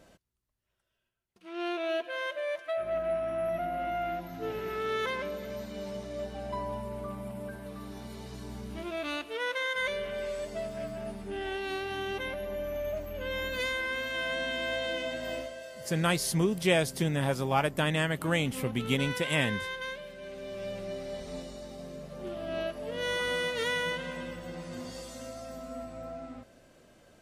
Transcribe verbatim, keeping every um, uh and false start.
It's a nice smooth jazz tune that has a lot of dynamic range from beginning to end.